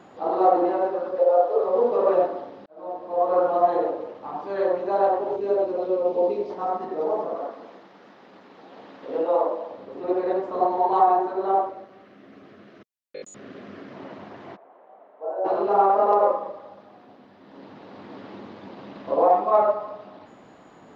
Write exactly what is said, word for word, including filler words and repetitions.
আল্লাহ দুনিয়াতে যত রাস্তা কবুল করবেন এবং কবরের মাঝে আসলে মিজানে পৌঁছানোর জন্য অধিক শান্তির ব্যবস্থা করেন। এজন্য রাসূল করিম সাল্লাল্লাহু আলাইহি ওয়াসাল্লাম আল্লাহ তাআলা রহমত